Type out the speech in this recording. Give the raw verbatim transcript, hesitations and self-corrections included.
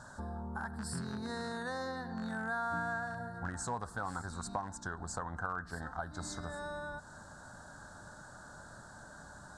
I can see it in your eyes. When he saw the film and his response to it was so encouraging, I just sort of